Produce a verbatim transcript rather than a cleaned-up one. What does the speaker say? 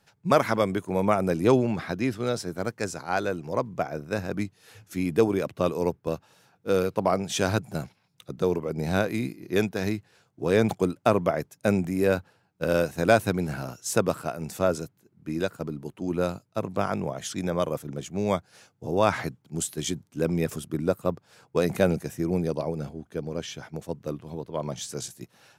مرحبا بكم ومعنا اليوم. حديثنا سيتركز على المربع الذهبي في دوري أبطال أوروبا. طبعا شاهدنا الدور ربع النهائي ينتهي وينقل أربعة أندية، ثلاثة منها سبق أن فازت بلقب البطولة أربعا وعشرين مرة في المجموع، وواحد مستجد لم يفز باللقب، وإن كان الكثيرون يضعونه كمرشح مفضل وهو طبعا مانشستر سيتي.